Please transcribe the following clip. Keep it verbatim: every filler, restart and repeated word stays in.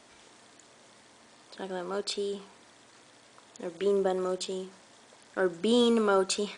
chocolate mochi, or bean bun mochi, or bean mochi.